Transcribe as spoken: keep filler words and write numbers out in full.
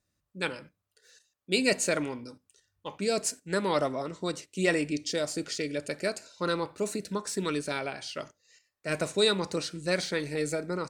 De nem. Még egyszer mondom, a piac nem arra van, hogy kielégítse a szükségleteket, hanem a profit maximalizálásra. Tehát a folyamatos versenyhelyzetben a